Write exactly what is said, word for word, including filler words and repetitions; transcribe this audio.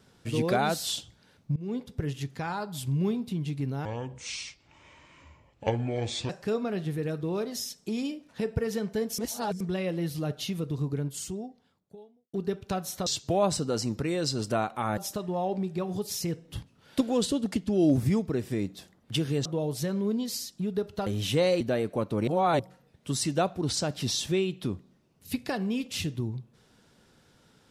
Prejudicados. Muito prejudicados, muito indignados. A nossa a Câmara de Vereadores e representantes da Assembleia Legislativa do Rio Grande do Sul, como o deputado estadual... Resposta das empresas da a... estadual Miguel Rosseto. Tu gostou do que tu ouviu, prefeito? De estadual Zé Nunes e o deputado E G E da Equatorial. Tu se dá por satisfeito? Fica nítido